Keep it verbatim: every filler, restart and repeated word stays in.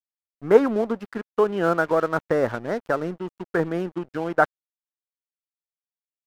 meio mundo de kryptoniano agora na Terra, né? Que além do Superman, do John e da